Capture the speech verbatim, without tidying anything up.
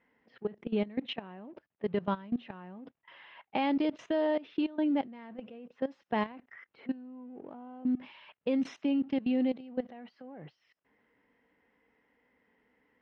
with the inner child, the divine child, and it's the healing that navigates us back to um, instinctive unity with our source.